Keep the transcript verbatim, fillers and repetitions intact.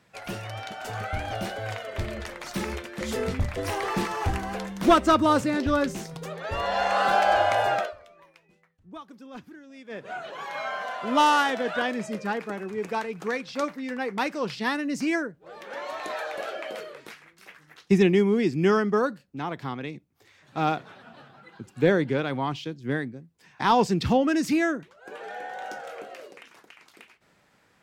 What's up, Los Angeles? Welcome to Love It or Leave It. Live at Dynasty Typewriter, we have got a great show for you tonight. Michael Shannon is here. He's in a new movie. It's Nuremberg, not a comedy. Uh, it's very good. I watched it. It's very good. Allison Tolman is here.